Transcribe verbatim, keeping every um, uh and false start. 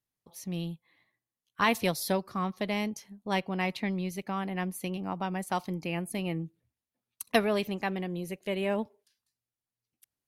helps me. I feel so confident, like when I turn music on and I'm singing all by myself and dancing, and I really think I'm in a music video.